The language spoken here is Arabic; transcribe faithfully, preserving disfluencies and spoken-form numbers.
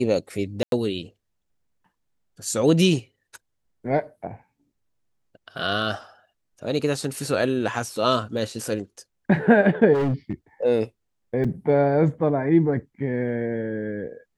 سيبك في الدوري السعودي. لا. اه ثواني كده عشان في سؤال حاسه. اه ماشي اسال انت. ماشي. ايه انت يا اسطى لعيبك آه،